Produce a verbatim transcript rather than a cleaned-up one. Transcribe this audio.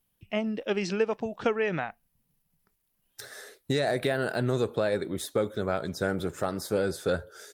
end of his Liverpool career, Matt? Yeah, again, another player that we've spoken about in terms of transfers for